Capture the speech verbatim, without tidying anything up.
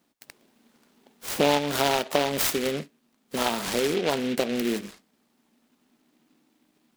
放下當選，拿起運動員